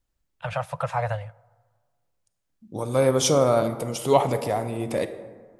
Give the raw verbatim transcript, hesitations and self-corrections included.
انا مش عارف افكر في حاجه تانية. والله يا باشا انت مش لوحدك يعني،